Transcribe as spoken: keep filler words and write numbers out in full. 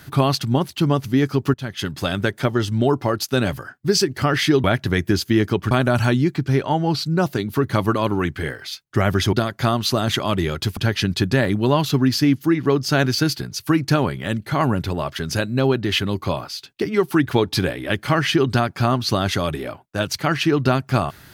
cost month-to-month vehicle protection plan that covers more parts than ever. Visit CarShield to activate this vehicle to find out how you could pay almost nothing for covered auto repairs. Drivershow.com slash audio to protection today will also receive free roadside assistance, free towing, and car rental options at no additional cost. Get your free quote today at carshield.com slash audio. That's carshield dot com.